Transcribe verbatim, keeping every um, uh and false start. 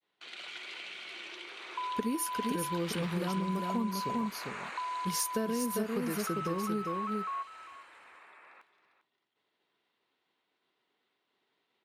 Пріск тривожно глянув на консула, і старий заходився довгий